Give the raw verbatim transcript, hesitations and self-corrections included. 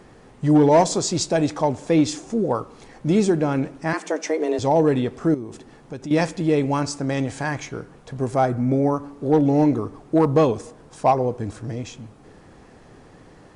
You will also see studies called phase four. These are done after a treatment is already approved, but the F D A wants the manufacturer to provide more or longer, or both, follow-up information.